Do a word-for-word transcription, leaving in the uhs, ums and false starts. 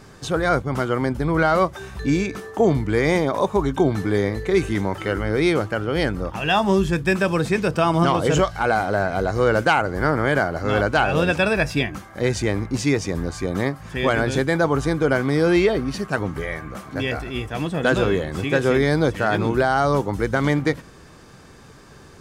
Soleado, después mayormente nublado y cumple, ¿eh? Ojo que cumple. ¿Qué dijimos? Que al mediodía iba a estar lloviendo. Hablábamos de un setenta por ciento, estábamos dando... No, eso a, la, a, la, a las dos de la tarde, ¿no? No era a las dos no, de la tarde. A las dos de la tarde era cien. Es cien, y sigue siendo cien, ¿eh? Sí, bueno, el setenta por ciento era al mediodía y se está cumpliendo. Y, está. y estamos hablando... Está lloviendo, está lloviendo, está nublado completamente.